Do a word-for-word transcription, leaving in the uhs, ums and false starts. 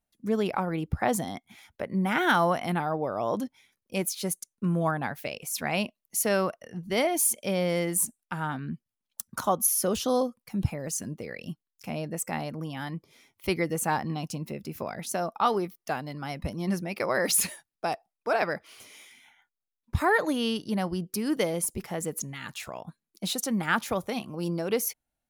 really already present. But now in our world, it's just more in our face, right? So this is um, called social comparison theory. Okay, this guy, Leon, figured this out in nineteen fifty-four. So all we've done, in my opinion, is make it worse, but whatever. Partly, you know, we do this because it's natural. It's just a natural thing. We notice